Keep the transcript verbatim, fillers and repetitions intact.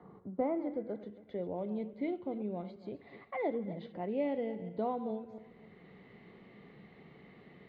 Będzie to dotyczyło nie tylko miłości, ale również kariery, domu,